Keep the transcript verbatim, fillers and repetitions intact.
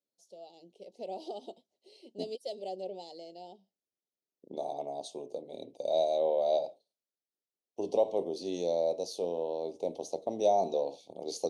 Sto anche, però non mi sembra normale, no? No, no, assolutamente. Eh, oh, eh. Purtroppo è così, eh, adesso il tempo sta cambiando, le